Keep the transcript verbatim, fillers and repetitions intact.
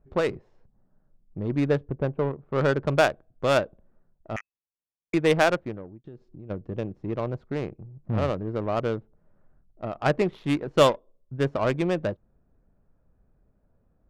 place. Maybe there's potential for her to come back, but uh, maybe they had a funeral. We just, you know, didn't see it on the screen. Hmm. I don't know. There's a lot of. Uh, I think she. So this argument that